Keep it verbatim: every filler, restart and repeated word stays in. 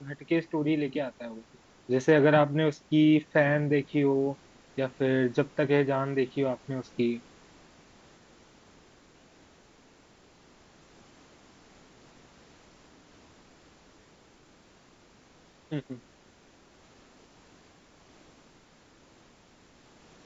हटके स्टोरी लेके आता है वो। जैसे अगर आपने उसकी फैन देखी हो या फिर जब तक है जान देखी हो आपने उसकी। हम्म, हम्म।